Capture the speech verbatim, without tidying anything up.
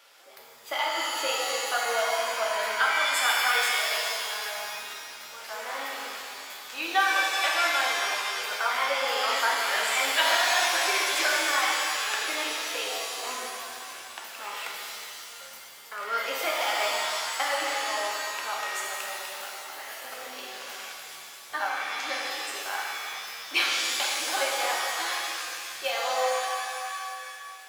Yeah, well,